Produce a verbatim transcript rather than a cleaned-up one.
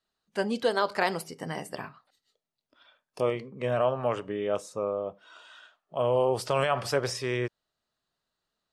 Та нито една от крайностите не е здрава. Той генерално, може би, аз а, а, установявам по себе си